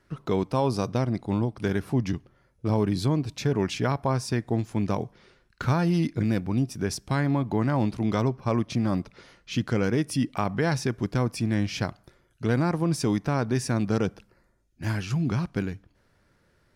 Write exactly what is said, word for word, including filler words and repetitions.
Căutau zadarnic un loc de refugiu. La orizont, cerul și apa se confundau. Caii, înnebuniți de spaimă, goneau într-un galop halucinant și călăreții abia se puteau ține în șa. Glenarvan se uita adesea îndărât. Ne ajung apele!